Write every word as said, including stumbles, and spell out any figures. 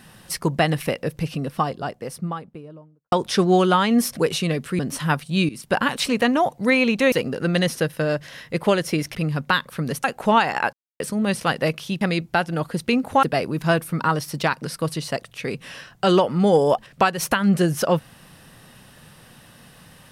benefit of picking a fight like this might be along the culture war lines, which, you know, presidents have used. But actually, they're not really doing that. The Minister for Equality is keeping her back from this. Quite quiet. It's almost like they're keeping Kemi Badenoch has been quite a debate. We've heard from Alistair Jack, the Scottish Secretary, a lot more by the standards of